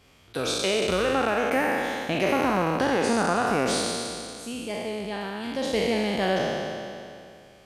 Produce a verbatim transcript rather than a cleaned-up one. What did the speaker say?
Entonces, el problema radica en que faltan voluntarios, una falacia. Sí, se hace un llamamiento especialmente a los